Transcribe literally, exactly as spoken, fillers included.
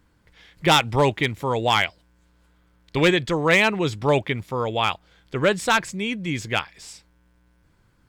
got broken for a while. The way that Duran was broken for a while. The Red Sox need these guys.